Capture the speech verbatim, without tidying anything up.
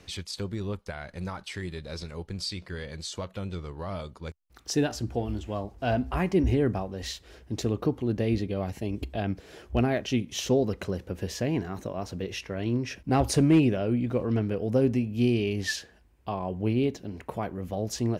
should still be looked at and not treated as an open secret and swept under the rug. Like, see, that's important as well. Um, I didn't hear about this until a couple of days ago, I think. Um, when I actually saw the clip of her saying it, I thought that's a bit strange. Now, to me, though, you've got to remember, although the years are weird and quite revolting,